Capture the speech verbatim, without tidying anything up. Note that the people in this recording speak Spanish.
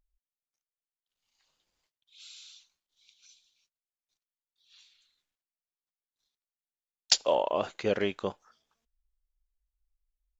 Oh, qué rico.